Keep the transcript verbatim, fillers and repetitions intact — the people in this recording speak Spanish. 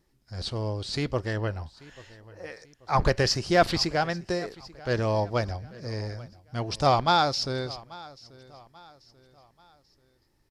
Eso sí, porque bueno, eh, aunque te exigía físicamente, pero bueno, eh, me gustaba más. es-